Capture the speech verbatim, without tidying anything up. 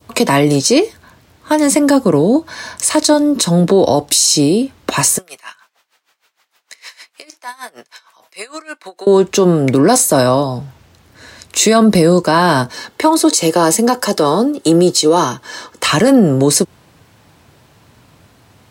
이렇게 난리지? 하는 생각으로 사전 정보 없이 봤습니다. 일단 배우를 보고 좀 놀랐어요. 주연 배우가 평소 제가 생각하던 이미지와 다른 모습